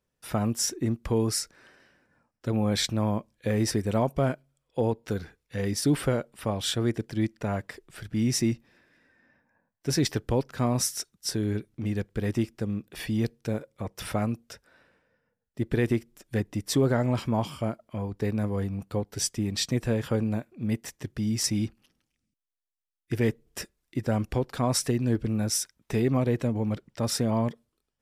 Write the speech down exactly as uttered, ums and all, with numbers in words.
Fans-Impuls. Da musst du noch eins wieder runter oder eins rauf, falls schon wieder drei Tage vorbei sind. Das ist der Podcast zu meiner Predigt am vierten Advent. Die Predigt möchte ich zugänglich machen, auch denen, die im Gottesdienst nicht haben können, mit dabei sein. Ich möchte in diesem Podcast über ein Thema reden, das wir dieses Jahr